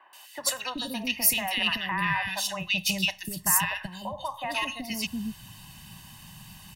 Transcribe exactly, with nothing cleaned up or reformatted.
Se o produto tem que ser entregue na caixa, com etiqueta fixada, ou qualquer outro